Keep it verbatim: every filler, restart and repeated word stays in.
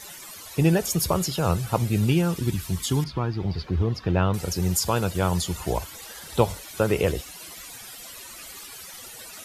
In den letzten zwanzig Jahren haben wir mehr über die Funktionsweise unseres Gehirns gelernt als in den zweihundert Jahren zuvor. Doch, seien wir ehrlich,